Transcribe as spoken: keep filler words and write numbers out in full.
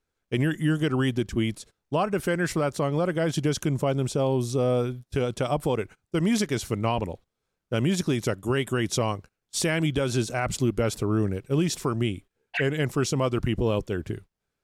and you're you're going to read the tweets. A lot of defenders for that song. A lot of guys who just couldn't find themselves uh, to to upvote it. The music is phenomenal. Uh, musically, it's a great, great song. Sammy does his absolute best to ruin it, at least for me, and and for some other people out there too.